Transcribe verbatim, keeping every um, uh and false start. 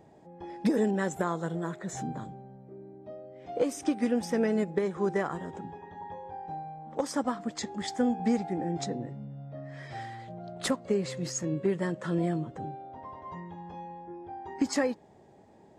görünmez dağların arkasından. Eski gülümsemeni beyhude aradım. O sabah mı çıkmıştın, bir gün önce mi? Çok değişmişsin, birden tanıyamadım. Bir çay